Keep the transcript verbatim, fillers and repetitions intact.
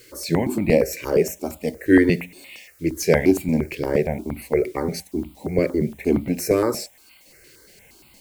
von der es heißt, dass der König mit zerrissenen Kleidern und voll Angst und Kummer im Tempel saß